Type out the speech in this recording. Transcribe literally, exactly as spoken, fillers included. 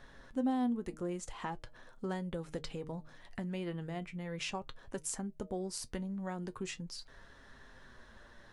The man with the glazed hat leaned over the table and made an imaginary shot that sent the ball spinning round the cushions.